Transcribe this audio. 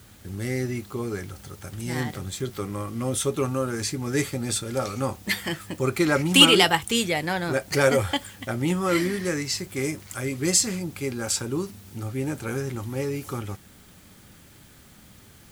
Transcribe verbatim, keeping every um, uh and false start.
del médico, de los tratamientos, claro. ¿no es cierto? No, nosotros no le decimos dejen eso de lado, no. Porque la misma tire la pastilla, no, no. La, claro, la misma Biblia dice que hay veces en que la salud nos viene a través de los médicos, los